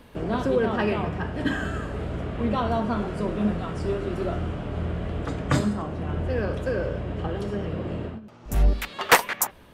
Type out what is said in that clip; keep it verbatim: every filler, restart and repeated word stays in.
是为了拍给你看。我一到到上的时候，我就很想吃，尤其这个中草虾，这个这个好像是很有名的。